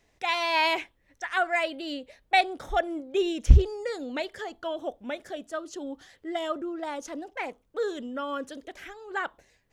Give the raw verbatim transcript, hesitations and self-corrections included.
แกจะเอาอะไรดีเป็นคนดีที่หนึ่งไม่เคยโกหกไม่เคยเจ้าชู้แล้วดูแลฉันตั้งแต่ตื่นนอนจนกระทั่งหลับ